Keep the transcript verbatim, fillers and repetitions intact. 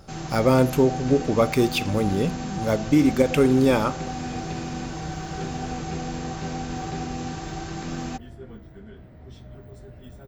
abantu okugukubako ekimonye nga bbiri gatonnya